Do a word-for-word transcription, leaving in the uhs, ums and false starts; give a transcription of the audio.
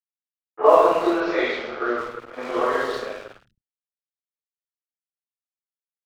Welcome to the station crew. Enjoy your stay.